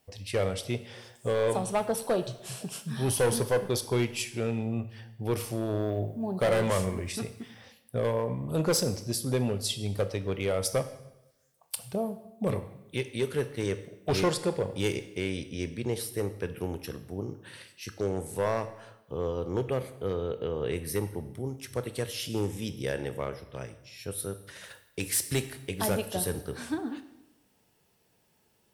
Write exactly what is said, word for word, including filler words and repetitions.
Triceană, știi? Sau să facă scoici. Sau să facă scoici în vârful Munte. Caraimanului, știi? Încă sunt destul de mulți și din categoria asta. Da, mă rog. Eu, eu cred că e... Ușor e, scăpăm. E, e, e bine să suntem pe drumul cel bun și cumva nu doar exemplu bun, ci poate chiar și invidia ne va ajuta aici. Și o să explic exact adică. ce se întâmplă.